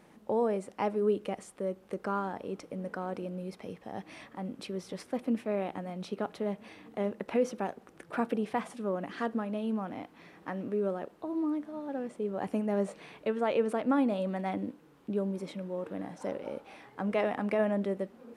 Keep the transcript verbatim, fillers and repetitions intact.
always, every week, gets the, the guide in the Guardian newspaper, and she was just flipping through it, and then she got to a, a, a poster about the Cropredy Festival, and it had my name on it, and we were like, oh my God, obviously, but I think there was, it was like, it was like my name, and then Young Musician Award winner, so it, I'm going, I'm going under the